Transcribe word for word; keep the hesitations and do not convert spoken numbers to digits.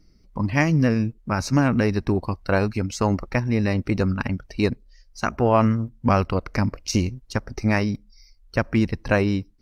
bằng hai nơi và smart đây từ tù có tới kiểm soát và các liên lạc bị đầm lại một thiện xã Pon bảo tuột Campuchia chấp ngày chấp bị để trai